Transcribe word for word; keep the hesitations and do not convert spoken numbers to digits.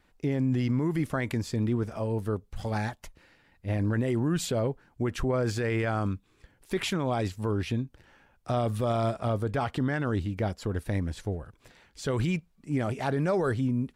In the movie Frank and Cindy with Oliver Platt and Rene Russo, which was a um, fictionalized version of uh, of a documentary he got sort of famous for. So he, you know, out of nowhere, he